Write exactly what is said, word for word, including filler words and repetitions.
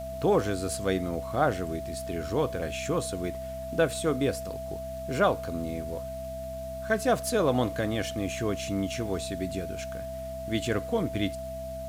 Тоже за своими ухаживает и стрижет, и расчесывает, да все без толку. Жалко мне его. Хотя в целом он, конечно, еще очень ничего себе дедушка. Вечерком перед